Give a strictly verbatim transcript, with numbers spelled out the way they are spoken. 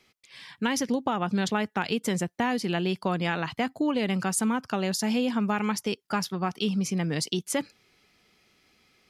Naiset lupaavat myös laittaa itsensä täysillä likoon ja lähteä kuulijoiden kanssa matkalle, jossa he ihan varmasti kasvavat ihmisinä myös itse.